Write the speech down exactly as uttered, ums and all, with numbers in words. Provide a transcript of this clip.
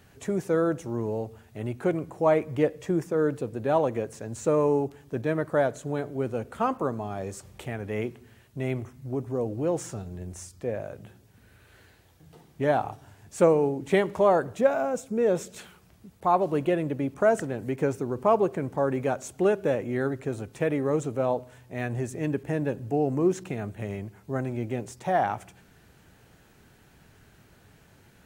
two-thirds rule, and he couldn't quite get two-thirds of the delegates, and so the Democrats went with a compromise candidate named Woodrow Wilson instead. Yeah, so Champ Clark just missed probably getting to be president because the Republican Party got split that year because of Teddy Roosevelt and his independent Bull Moose campaign running against Taft.